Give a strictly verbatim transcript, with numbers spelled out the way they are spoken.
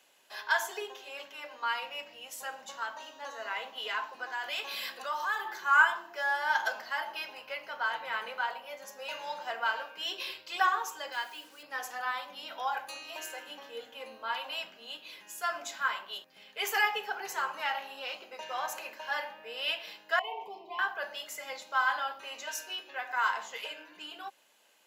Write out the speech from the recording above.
असली खेल के मायने भी समझाती नजर आएंगी। आपको बता दें गौहर खान का घर के वीकेंड कबार में आने वाली है, जिसमें वो घर वालों की क्लास लगाती हुई नजर आएंगी और उन्हें सही खेल के मायने भी समझाएंगी। इस तरह की खबरें सामने आ रही है कि बिग बॉस के घर में करण कुंद्रा, प्रतीक सहजपाल और तेजस्वी प्रकाश इन तीनों